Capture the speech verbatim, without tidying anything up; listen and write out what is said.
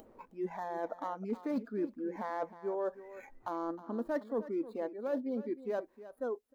you have um, your straight group, you have your um, homosexual groups, you have your lesbian groups, you have, so